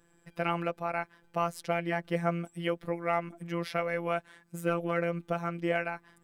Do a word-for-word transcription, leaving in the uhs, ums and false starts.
احترام لپاره په استرالیا کې هم یو پروګرام جوړ شوی و. زه غواړم په همدې اړه